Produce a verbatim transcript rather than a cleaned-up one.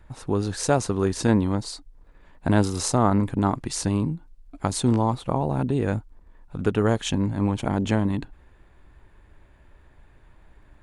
was excessively sinuous, and as the sun could not be seen, I soon lost all idea of the direction in which I had journeyed.